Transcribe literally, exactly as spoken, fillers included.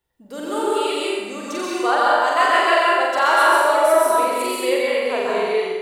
दुनू गीत यूट्यूब पर अलग अलग पचास करोड़ सँ बेसी बेर देखल गेल।